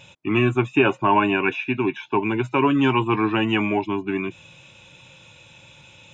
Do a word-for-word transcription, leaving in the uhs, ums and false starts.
Имеются все основания рассчитывать, что многостороннее разоружение можно сдвинуть